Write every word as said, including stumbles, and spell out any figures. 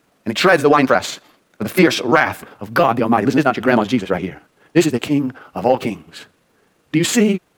And he treads the winepress of the fierce wrath of God the Almighty. Listen, this is not your grandma's Jesus right here. This is the King of all kings. Do you see